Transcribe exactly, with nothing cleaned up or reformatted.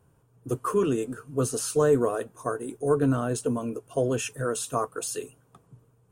The Kulig was a sleigh ride party organized among the Polish aristocracy.